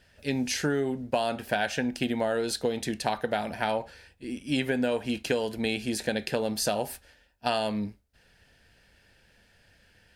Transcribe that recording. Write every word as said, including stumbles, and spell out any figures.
In true Bond fashion, Kidimaru is going to talk about how even though he killed me, he's going to kill himself. Um,